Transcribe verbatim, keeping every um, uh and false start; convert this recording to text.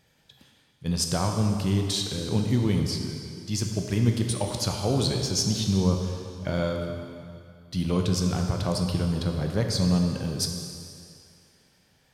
Wenn es darum geht, und übrigens, diese Probleme gibt es auch zu Hause. Es ist nicht nur, äh, die Leute sind ein paar tausend Kilometer weit weg, sondern äh, es